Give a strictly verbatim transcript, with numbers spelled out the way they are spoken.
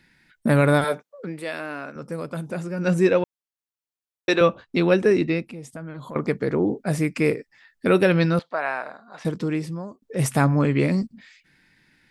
La verdad, ya no tengo tantas ganas de ir a Guatemala, pero igual te diré que está mejor que Perú, así que creo que al menos para hacer turismo está muy bien.